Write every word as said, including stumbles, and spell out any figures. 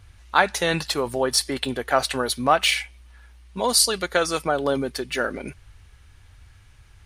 I tend to avoid speaking to customers much, mostly because of my limited German.